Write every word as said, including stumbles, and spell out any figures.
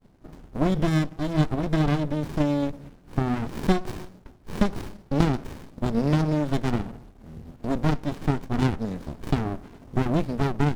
we did we did A B C for six six months with no music at all. We built this church without music. So, but we can go back